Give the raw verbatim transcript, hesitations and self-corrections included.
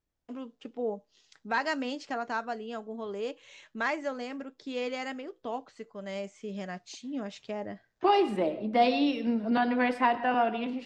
lembro, tipo, vagamente que ela tava ali em algum rolê, mas eu lembro que ele era meio tóxico, né? Esse Renatinho, acho que era. Pois é, e daí no aniversário da Laurinha a gente